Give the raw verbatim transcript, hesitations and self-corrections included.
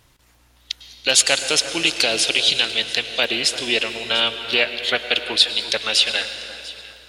Las cartas publicadas originalmente en París tuvieron una amplia repercusión internacional.